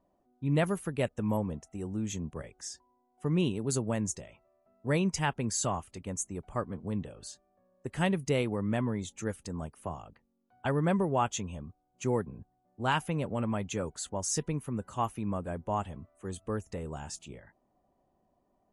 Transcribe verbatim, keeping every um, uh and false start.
You never forget the moment the illusion breaks. For me, it was a Wednesday. Rain tapping soft against the apartment windows. The kind of day where memories drift in like fog. I remember watching him, Jordan, laughing at one of my jokes while sipping from the coffee mug I bought him for his birthday last year.